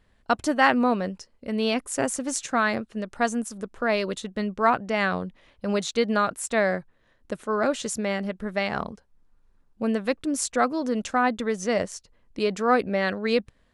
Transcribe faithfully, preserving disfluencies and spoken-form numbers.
Up to that moment, in the excess of his triumph in the presence of the prey which had been brought down and which did not stir, the ferocious man had prevailed. When the victim struggled and tried to resist, the adroit man reappeared.